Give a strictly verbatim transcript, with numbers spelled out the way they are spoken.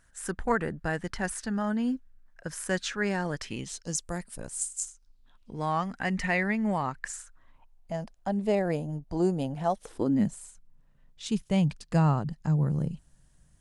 supported by the testimony of such realities as breakfasts, long untiring walks, and unvarying blooming healthfulness. She thanked God hourly.